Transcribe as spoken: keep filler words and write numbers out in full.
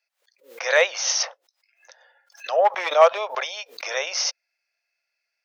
Greis. Nå begynner du å bli greis.